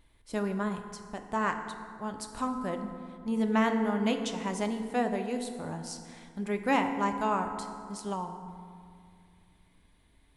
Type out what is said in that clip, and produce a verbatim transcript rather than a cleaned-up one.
So we might, but that, once conquered, neither man nor nature has any further use for us, and regret, like art, is law.